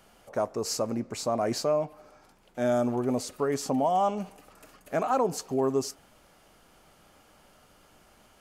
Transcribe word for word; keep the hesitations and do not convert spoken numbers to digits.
Got this seventy percent I S O, and we're gonna spray some on, and I don't score this.